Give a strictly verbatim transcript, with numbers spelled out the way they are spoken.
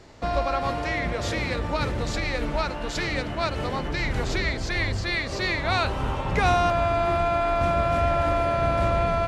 Para Montilio, sí, el cuarto, sí, el cuarto, sí, el cuarto, Montilio, sí, sí, sí, sí, gol, gol.